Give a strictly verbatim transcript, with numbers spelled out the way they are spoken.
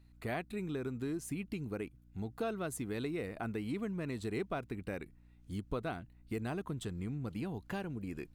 கேட்டரிங்ல இருந்து சீட்டிங் வரை முக்கால்வாசி வேலைய அந்த ஈவென்ட் மேனேஜரே பார்த்துக்கிட்டாரு. இப்ப தான் என்னால கொஞ்சம் நிம்மதியா உக்கார முடியுது.